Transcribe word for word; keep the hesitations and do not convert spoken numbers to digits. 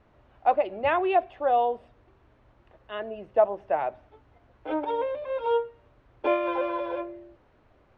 Okay, now we have trills on these double stabs.